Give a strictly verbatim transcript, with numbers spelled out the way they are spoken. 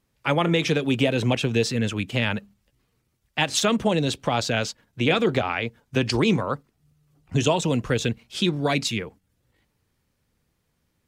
I want to make sure that we get as much of this in as we can. At some point in this process, the other guy, the dreamer, who's also in prison, he writes you.